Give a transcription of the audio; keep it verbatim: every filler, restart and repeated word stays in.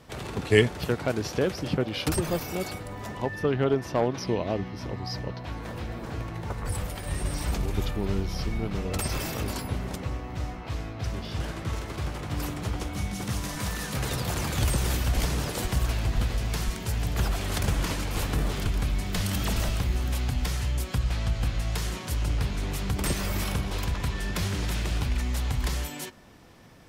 Okay. Ich höre keine Steps, ich höre die Schüsse fast nicht. Hauptsache ich höre den Sound so, ah, du bist auf dem Spot. Monotone Singen oder was ist das alles? Nicht.